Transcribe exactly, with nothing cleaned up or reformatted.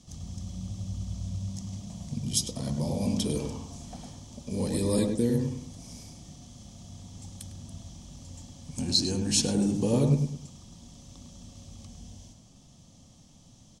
Just eyeball into what you like there. There's the underside of the bug.